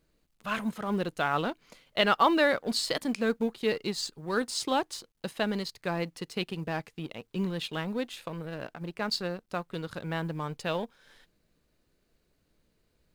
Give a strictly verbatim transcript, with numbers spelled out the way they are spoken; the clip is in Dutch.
Waarom veranderen talen? En een ander ontzettend leuk boekje is Word Slut, A Feminist Guide to Taking Back the English Language van de Amerikaanse taalkundige Amanda Montell.